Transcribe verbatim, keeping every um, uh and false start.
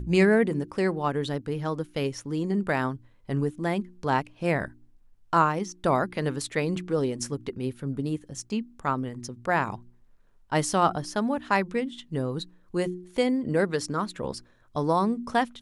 Mirrored in the clear waters, I beheld a face lean and brown and with lank black hair. Eyes, dark and of a strange brilliance, looked at me from beneath a steep prominence of brow. I saw a somewhat high-bridged nose with thin, nervous nostrils, a long cleft